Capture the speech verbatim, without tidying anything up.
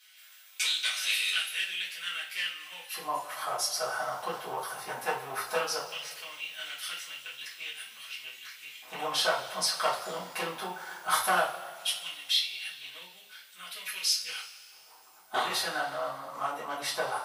هذا لكن انا كان موقف في موقف خاص بصراحه انا قلت وقتها في انترفيو في التلفزه قلت كوني انا دخلت من الباب الكبير نحب نخرج من الباب الكبير اليوم الشعب التونسي قال كلمته اختار شكون يمشي يحب ينوبه نعطيهم فرصه يحب علاش انا ما عندي مانيش تبع